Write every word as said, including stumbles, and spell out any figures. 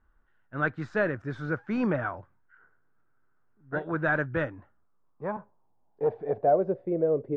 And like you said, if this was a female, what would that have been? Yeah. If if that was a female and people